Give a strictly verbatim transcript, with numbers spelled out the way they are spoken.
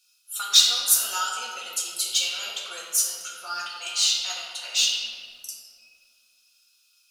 Functionals allow the ability to generate grids and provide mesh adaptation.